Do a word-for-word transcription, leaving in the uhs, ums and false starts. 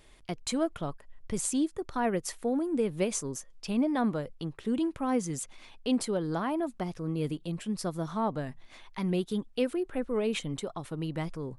At two o'clock, perceived the pirates forming their vessels, ten in number, including prizes, into a line of battle near the entrance of the harbour, and making every preparation to offer me battle.